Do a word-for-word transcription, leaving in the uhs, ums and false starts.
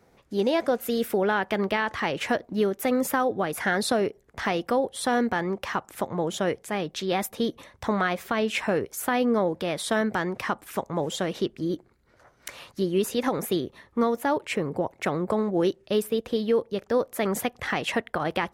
而呢一個智庫啦，更加提出要徵收遺產稅、提高商品及服務稅，即係 G S T， 同埋廢除西澳嘅商品及服務稅協議。而與此同時，澳洲全國總工會 A C T U 亦都正式提出改革